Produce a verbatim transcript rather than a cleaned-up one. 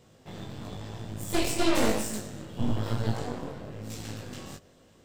sixty minutes.